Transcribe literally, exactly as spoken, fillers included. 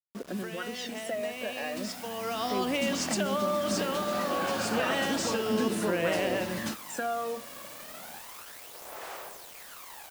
And then what does she say at the end? For all his toes, oh, special friend. So